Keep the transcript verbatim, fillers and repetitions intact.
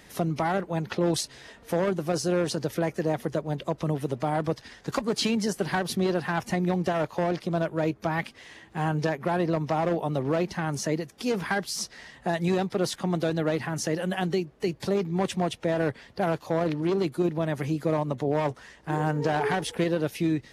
Van Barrett went close for the visitors, a deflected effort that went up and over the bar. But the couple of changes that Harps made at half-time, young Dara Coyle came in at right back and uh, Grady Lombardo on the right-hand side. It gave Harps uh, new impetus coming down the right-hand side, and, and they, they played much, much better. Dara Coyle really good whenever he got on the ball, and uh, Harps created a few